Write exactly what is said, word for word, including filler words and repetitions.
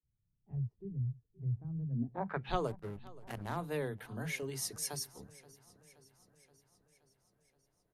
As students, they founded an a cappella group, and now they're commercially successful.